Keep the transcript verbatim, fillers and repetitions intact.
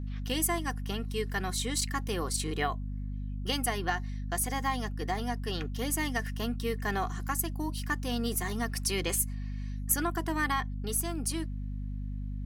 経済学研究科の修士課程を修了。現在は早稲田大学大学院経済学研究科の博士後期課程に在学中です。その傍らにせんじゅう